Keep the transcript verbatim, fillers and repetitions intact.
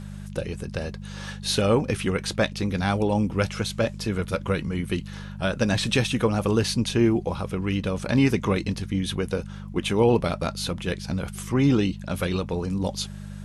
Day of the Dead. So if you're expecting an hour-long retrospective of that great movie, uh, then I suggest you go and have a listen to or have a read of any of the great interviews with her, which are all about that subject and are freely available in lots